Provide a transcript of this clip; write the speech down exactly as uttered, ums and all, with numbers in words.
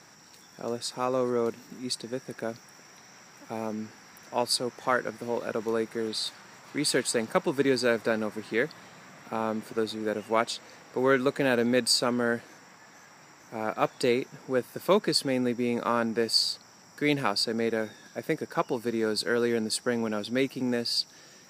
Ellis Hollow Road east of Ithaca. Um, also part of the whole Edible Acres research thing. A couple videos that I've done over here, um, for those of you that have watched. But we're looking at a midsummer uh, update, with the focus mainly being on this greenhouse. I made a, I think a couple videos earlier in the spring when I was making this,